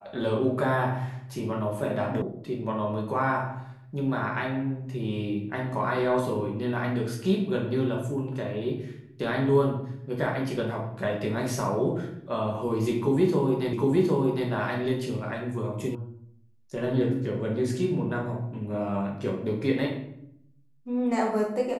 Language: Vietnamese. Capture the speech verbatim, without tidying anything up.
lờ u ca thì bọn nó phải đạt được thì bọn nó mới qua. Nhưng mà anh thì anh có ai eo rồi nên là anh được skip gần như là full cái tiếng Anh luôn. Với cả anh chỉ cần học cái tiếng Anh sáu ờ, hồi dịch Covid thôi nên Covid thôi nên là anh lên trường là anh vừa học chuyên. Thế là như kiểu gần như skip một năm học ờ, kiểu điều kiện ấy. Ừ, dạ vâng, tiết kiệm